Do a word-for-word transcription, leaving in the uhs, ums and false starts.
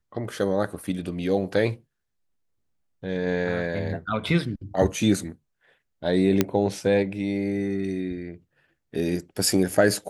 Como que chama lá que o filho do Mion tem? Ah, é, É, autismo? autismo. Aí ele consegue. Ele, tipo assim, ele faz